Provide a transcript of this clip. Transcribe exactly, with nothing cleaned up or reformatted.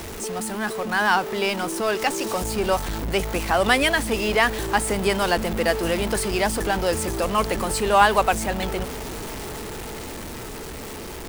En una jornada a pleno sol, casi con cielo despejado. Mañana seguirá ascendiendo la temperatura. El viento seguirá soplando del sector norte con cielo algo a parcialmente nublado.